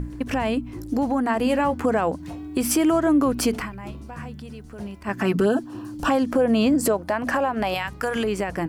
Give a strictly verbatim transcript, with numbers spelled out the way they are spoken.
निफ्राय गुबुनारि रावफोराव एसेल' रोंगौथि थानाय बाहायगिरिफोरनि थाखायबो फाइलफोरनि जगदान खालामनाया गोरलै जागोन।